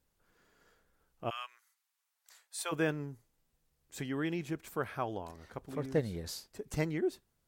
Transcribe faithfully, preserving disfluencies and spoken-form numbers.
Um. So then, so you were in Egypt for how long? A couple for of years? For ten years. T- ten years?